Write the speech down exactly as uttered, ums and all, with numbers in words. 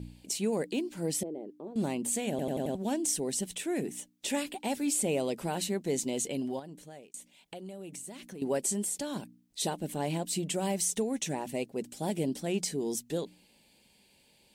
It's your in-person and online sale, one source of truth. Track every sale across your business in one place and know exactly what's in stock. Shopify helps you drive store traffic with plug-and-play tools built